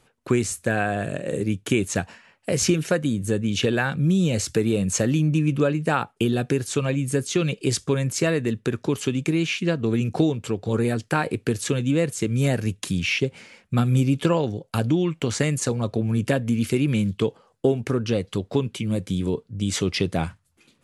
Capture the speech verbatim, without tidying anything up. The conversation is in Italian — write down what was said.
questa ricchezza. Eh, si enfatizza, dice, la mia esperienza, l'individualità e la personalizzazione esponenziale del percorso di crescita, dove l'incontro con realtà e persone diverse mi arricchisce, ma mi ritrovo adulto senza una comunità di riferimento o un progetto continuativo di società.